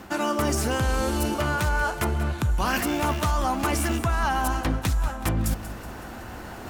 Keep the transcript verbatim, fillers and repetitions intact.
Аралайсың ба, бағыңа баламайсың ба?